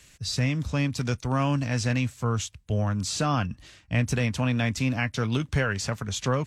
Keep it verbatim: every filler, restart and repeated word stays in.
the same claim to the throne as any firstborn son. And today in twenty nineteen, actor Luke Perry suffered a stroke